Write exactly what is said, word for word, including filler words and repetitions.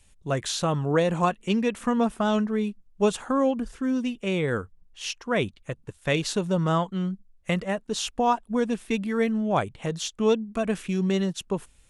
like some red-hot ingot from a foundry, was hurled through the air, straight at the face of the mountain, and at the spot where the figure in white had stood but a few minutes before.